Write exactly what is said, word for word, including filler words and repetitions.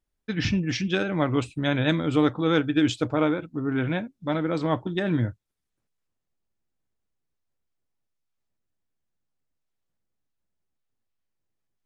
Düşün, düşüncelerim var dostum. Yani hem özel okula ver bir de üste para ver öbürlerine. Bana biraz makul gelmiyor.